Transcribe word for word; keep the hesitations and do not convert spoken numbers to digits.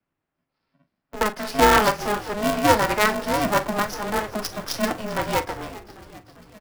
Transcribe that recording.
Va traslladar la seva família a la granja i va començar amb la reconstrucció immediatament.